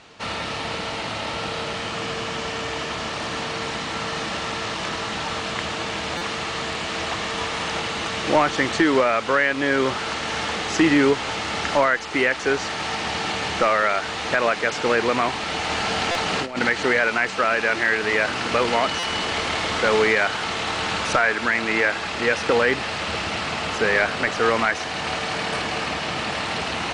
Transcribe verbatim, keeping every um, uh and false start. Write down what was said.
Launching two uh, brand new Sea-Doo R X P X's. It's our uh, Cadillac Escalade limo. Wanted to make sure we had a nice ride down here to the, uh, the boat launch. So we uh, decided to bring the, uh, the Escalade. So uh, makes a real nice